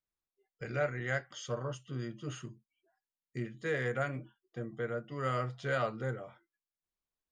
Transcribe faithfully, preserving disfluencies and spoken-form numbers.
Belarriak zorroztu dituzu, irteeran tenperatura hartzea aldera.